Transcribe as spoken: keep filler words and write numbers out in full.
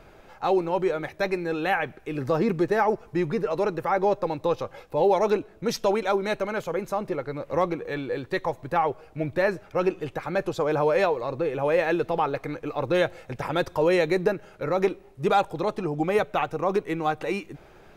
او ان هو بيبقى محتاج ان اللاعب الظهير بتاعه بيجيد الادوار الدفاعيه جوه ال تمنتاشر، فهو راجل مش طويل قوي مية وتمنية وسبعين سم، لكن راجل التيك اوف بتاعه ممتاز، راجل التحاماته سواء الهوائيه او الارضيه، الهوائيه اقل طبعا لكن الارضيه التحامات قويه جدا. الراجل دي بقى القدرات الهجوميه بتاعه الراجل، انه هتلاقيه